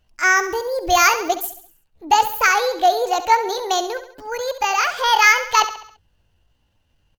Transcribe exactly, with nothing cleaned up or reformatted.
ਆਮਦਨੀ ਬਿਆਨ ਵਿੱਚ ਦਰਸਾਈ ਗਈ ਰਕਮ ਨੇ ਮੈਨੂੰ ਪੂਰੀ ਤਰ੍ਹਾਂ ਹੈਰਾਨ ਕਰ